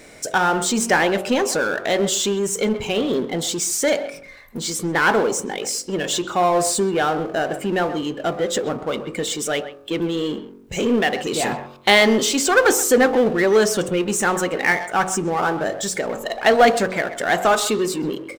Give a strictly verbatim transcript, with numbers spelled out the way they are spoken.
Um, she's dying of cancer, and she's in pain, and she's sick, and she's not always nice. You know, she calls Soo Young, uh, the female lead, a bitch at one point because she's like, give me pain medication. Yeah. And she's sort of a cynical realist, which maybe sounds like an oxymoron, but just go with it. I liked her character. I thought she was unique.